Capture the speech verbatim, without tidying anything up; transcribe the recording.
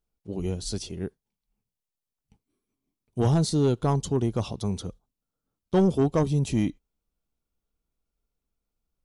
五月十七日，武汉市刚出了一个好政策，东湖高新区